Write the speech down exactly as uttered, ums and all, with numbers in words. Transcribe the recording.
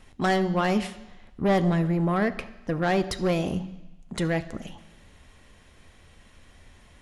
My wife read my remark the right way, directly.